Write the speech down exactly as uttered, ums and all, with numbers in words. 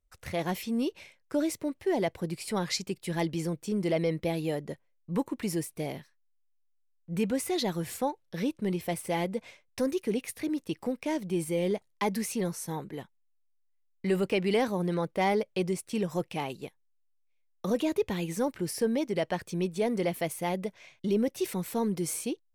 très raffiné, correspond peu à la production architecturale byzantine de la même période, beaucoup plus austère. Des bossages à refend rythment les façades, tandis que l'extrémité concave des ailes adoucit l'ensemble. Le vocabulaire ornemental est de style rocaille. Regardez par exemple au sommet de la partie médiane de la façade les motifs en forme de C